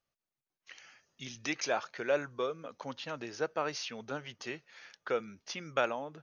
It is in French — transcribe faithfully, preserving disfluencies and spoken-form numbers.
Il déclare que l'album contient des apparitions d'invités comme Timbaland,